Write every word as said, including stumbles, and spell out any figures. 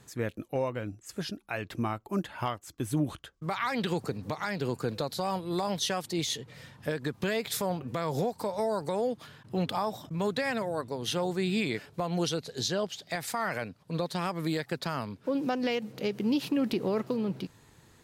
Es werden Orgeln zwischen Altmark und Harz besucht. Beeindruckend, beeindruckend. Das Landschaft ist äh, geprägt von barocke Orgel und auch moderne Orgel, so wie hier. Man muss es selbst erfahren und das haben wir getan. Und man lernt eben nicht nur die Orgeln und die